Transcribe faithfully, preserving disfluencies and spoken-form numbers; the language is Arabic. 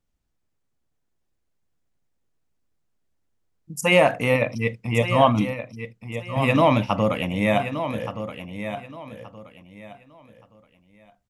بس هي هي هي هي نوع من هي نوع من الحضاره، يعني هي